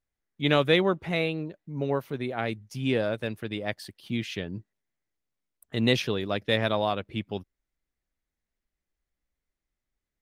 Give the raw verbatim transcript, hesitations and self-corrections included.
you know, they were paying more for the idea than for the execution initially. Like they had a lot of people